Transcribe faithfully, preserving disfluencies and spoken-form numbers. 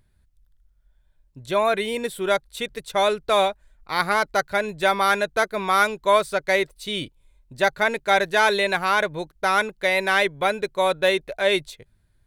जँ ऋण सुरक्षित छल तँ अहाँ तखन जमानतक माङ कऽ सकैत छी जखन करजा लेनहार भुगतान कयनाय बन्द कऽ दैत अछि।